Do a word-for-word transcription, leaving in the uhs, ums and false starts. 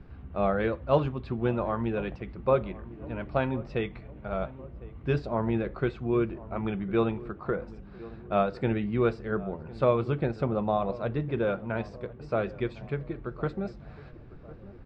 are eligible to win the army that I take to Bug Eater. And I'm planning to take uh, this army that Chris Wood, I'm going to be building for Chris. Uh, it's going to be U S Airborne. So I was looking at some of the models. I did get a nice size gift certificate for Christmas.